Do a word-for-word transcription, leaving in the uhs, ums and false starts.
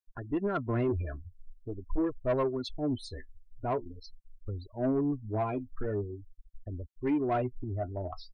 I did not blame him, for the poor fellow was homesick, doubtless, for his own wide prairie and the free life he had lost.